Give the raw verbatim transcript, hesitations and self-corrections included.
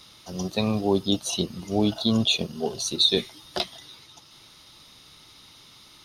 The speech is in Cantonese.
行政會議前會見傳媒時說